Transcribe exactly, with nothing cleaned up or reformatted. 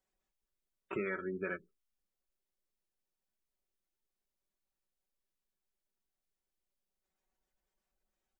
Che ridere.